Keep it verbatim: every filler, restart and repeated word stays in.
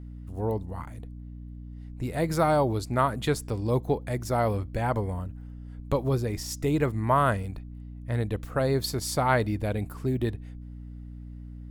worldwide. The exile was not just the local exile of Babylon, but was a state of mind and a depraved society that included